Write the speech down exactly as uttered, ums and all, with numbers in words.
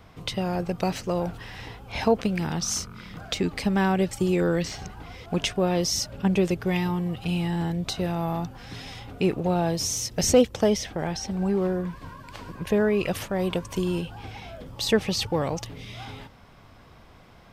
Uh, the buffalo helping us to come out of the earth, which was under the ground, and uh, it was a safe place for us, and we were very afraid of the surface world.